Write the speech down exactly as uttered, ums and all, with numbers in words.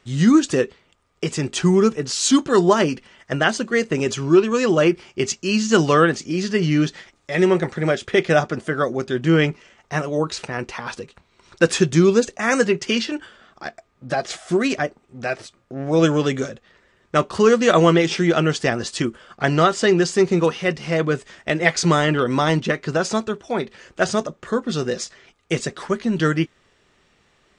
used it, it's intuitive, it's super light, and that's the great thing. It's really, really light, it's easy to learn, it's easy to use. Anyone can pretty much pick it up and figure out what they're doing, and it works fantastic. The to-do list and the dictation, I, that's free. I, that's really, really good. Now, clearly, I want to make sure you understand this, too. I'm not saying this thing can go head-to-head with an Xmind or a MindJet, because that's not their point. That's not the purpose of this. It's a quick and dirty